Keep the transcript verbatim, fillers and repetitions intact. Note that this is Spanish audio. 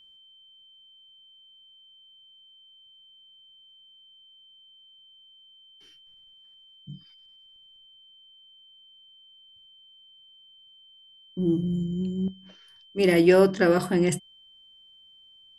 Mm, Mira, yo trabajo en este,